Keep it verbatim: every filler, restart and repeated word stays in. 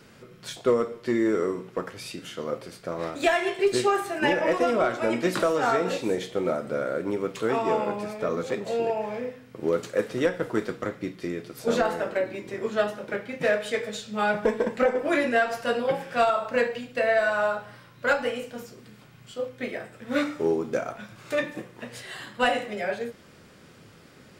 Что ты покрасившила, ты стала... Я не причесанная. Ты... Это не важно, ты стала женщиной, что надо. Не вот той девой, ты стала женщиной. Ой. Вот. Это я какой-то пропитый этот самый... Ужасно пропитый, ужасно пропитый, вообще кошмар. Прокуренная обстановка, пропитая... Правда, есть посуда. Что приятно. О, да. Хвалит меня жизнь.